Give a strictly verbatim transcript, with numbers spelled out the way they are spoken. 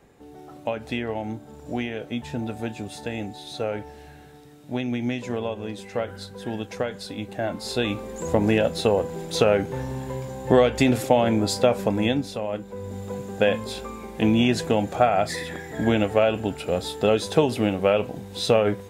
idea on where each individual stands. So when we measure a lot of these traits, it's all the traits that you can't see from the outside. So we're identifying the stuff on the inside that in years gone past weren't available to us. Those tools weren't available. So